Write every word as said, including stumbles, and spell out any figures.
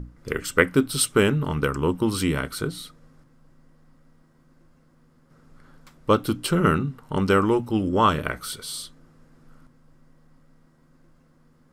They're expected to spin on their local z-axis, but to turn on their local y-axis.